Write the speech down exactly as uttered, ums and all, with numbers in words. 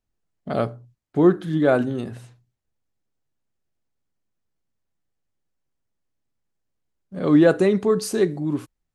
Cara, Porto de Galinhas. Eu ia até em Porto Seguro.